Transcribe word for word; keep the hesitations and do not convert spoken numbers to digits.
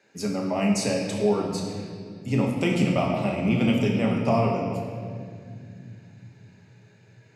in their mindset towards, you know, thinking about hunting, even if they've never thought of it